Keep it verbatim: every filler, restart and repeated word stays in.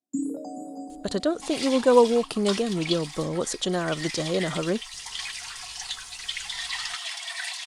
But I don't think you will go a-walking again with your beau at such an hour of the day in a hurry.